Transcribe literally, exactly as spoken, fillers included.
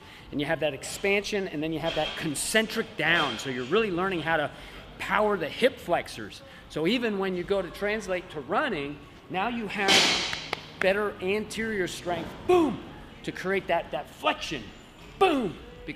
And you have that expansion, and then you have that concentric down. So you're really learning how to power the hip flexors. So even when you go to translate to running, now you have better anterior strength, boom, to create that, that flexion, boom.